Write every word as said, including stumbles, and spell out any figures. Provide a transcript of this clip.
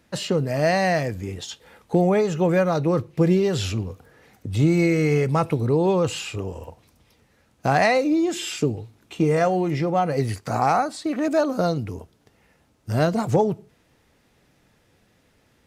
Aécio Neves, com o ex-governador preso de Mato Grosso. É isso que é o Gilmar. Ele está se revelando, né? Tá voltando.